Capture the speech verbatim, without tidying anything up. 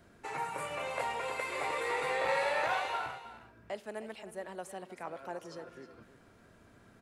الفنان ملحم زين، اهلا وسهلا فيك عبر قناه الجد.